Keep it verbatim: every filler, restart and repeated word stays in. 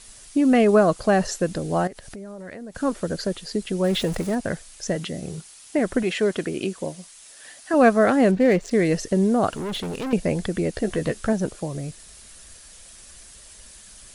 "You may well class the delight, the honor, and the comfort of such a situation together," said Jane. "They are pretty sure to be equal. However, I am very serious in not wishing anything to be attempted at present for me."